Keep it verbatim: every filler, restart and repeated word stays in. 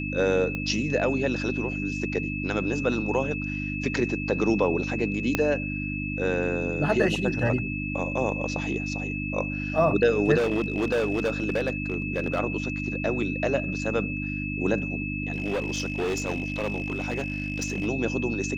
آآ شديدة أوي هي اللي خلّته يروح للسكة دي، إنما بالنسبة للمراهق فكرة التجربة والحاجة الجديدة آآ لحد هي عشرين منتشرة أكتر. تقريبًا. آه، آه، آه، صحيح، صحيح، آه. آه، وده وده كده. ود وده وده خلّي بالك يعني بيعرّض أسر كتير أوي للقلق بسبب ولادهم، يعني هو الأسرة كويسة ومحترمة وكل حاجة، بس ابنهم ياخدهم لسكة